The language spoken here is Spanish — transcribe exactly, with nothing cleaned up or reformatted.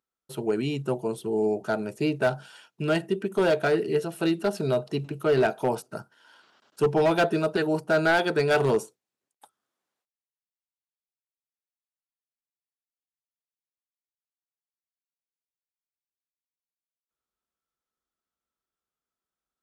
su huevito, con su carnecita. No es típico de acá eso frito, sino típico de la costa. Supongo que a ti no te gusta nada que tenga arroz.